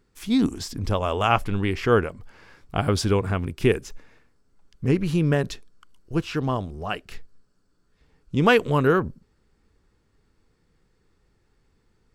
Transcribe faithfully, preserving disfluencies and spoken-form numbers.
confused until I laughed and reassured him. I obviously don't have any kids. Maybe he meant, what's your mom like? You might wonder,